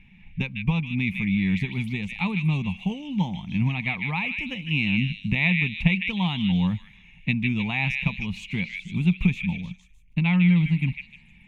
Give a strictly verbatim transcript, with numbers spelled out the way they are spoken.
that bugged me for years. It was this. I would mow the whole lawn, and when I got right to the end, Dad would take the lawnmower and do the last couple of strips. It was a push mower. And I remember thinking,